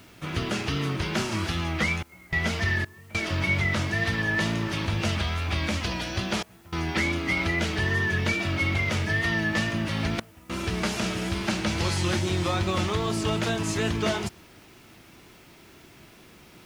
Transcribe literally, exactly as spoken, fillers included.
V posledním vagonu slepen světlem